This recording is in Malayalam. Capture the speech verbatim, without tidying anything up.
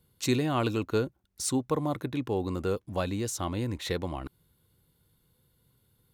ചില ആളുകൾക്ക് സൂപ്പർമാർക്കറ്റിൽ പോകുന്നത് വലിയ സമയ നിക്ഷേപമാണ്.